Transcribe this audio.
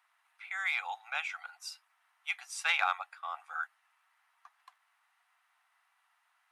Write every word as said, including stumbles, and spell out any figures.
Imperial measurements. You could say I'm a convert.